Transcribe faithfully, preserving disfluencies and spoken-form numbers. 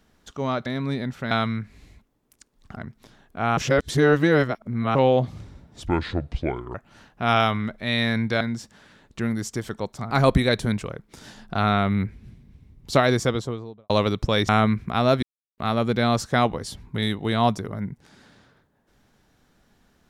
to go out family and friends. Um, I'm uh, very special player. Um, and, and during this difficult time, I hope you got to enjoy it. Um, sorry, this episode was a little bit all over the place. Um, I love you. I love the Dallas Cowboys. We we all do. And